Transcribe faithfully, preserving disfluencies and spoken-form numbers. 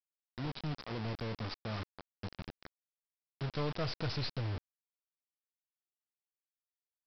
alebo je to otázka? Je to otázka systému.